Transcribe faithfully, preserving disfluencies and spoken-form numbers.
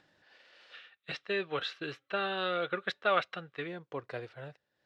Este, pues está, creo que está bastante bien porque a diferencia